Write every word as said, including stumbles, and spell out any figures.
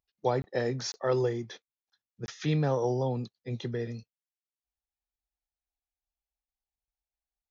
White eggs are laid, the female alone incubating.